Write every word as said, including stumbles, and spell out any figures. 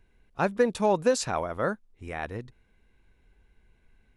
"I've been told this, however," he added.